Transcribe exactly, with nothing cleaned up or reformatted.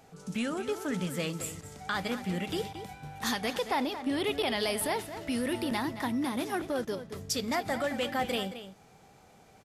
Beautiful designs, ಆದ್ರೆ purity? ಅದಕ್ಕೆ ತಾನೇ ಪ್ಯೂರಿಟಿ ಅನಲೈಸರ್. ಪ್ಯೂರಿಟಿನ ಕಣ್ಣಾರೆ ನೋಡ್ಬೋದು. ಚಿನ್ನ ತಗೊಳ್ಬೇಕಾದ್ರೆ